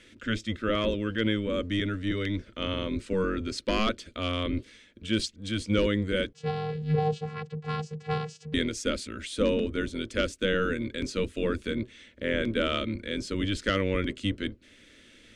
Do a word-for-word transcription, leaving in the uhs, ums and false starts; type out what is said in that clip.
Christy Corral, we're going to uh, be interviewing um, for the spot. Um, just just knowing that uh, you also have to pass a test. Be an assessor, so there's an attest there and and so forth, and and um, and so we just kind of wanted to keep it